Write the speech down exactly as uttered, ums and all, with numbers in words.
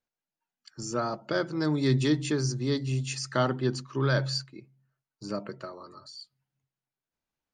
"Zapewne jedziecie zwiedzić skarbiec królewski?" zapytała nas.